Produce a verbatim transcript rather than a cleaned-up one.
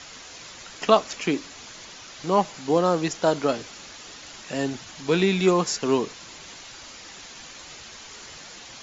Clarke Street, North Buona Vista Drive, and Belilios Road.